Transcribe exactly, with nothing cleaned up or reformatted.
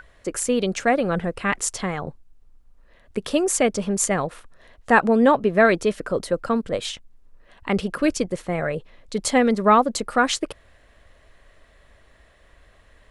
succeed in treading on her cat's tail. The king said to himself, "That will not be very difficult to accomplish," and he quitted the fairy, determined rather to crush the